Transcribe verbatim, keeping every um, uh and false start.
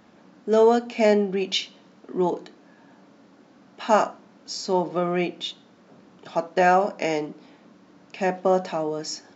Lower Kent Ridge Road, Parc Sovereign Hotel and Keppel Towers